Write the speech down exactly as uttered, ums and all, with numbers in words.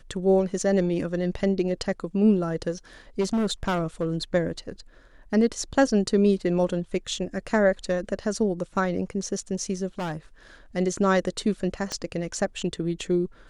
to warn his enemy of an impending attack of moonlighters is most powerful and spirited, and it is pleasant to meet in modern fiction a character that has all the fine inconsistencies of life, and is neither too fantastic an exception to be true,